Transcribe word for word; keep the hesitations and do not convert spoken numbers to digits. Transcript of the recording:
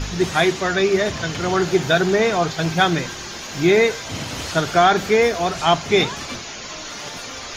दिखाई पड़ रही है संक्रमण की दर में और संख्या में, ये सरकार के और आपके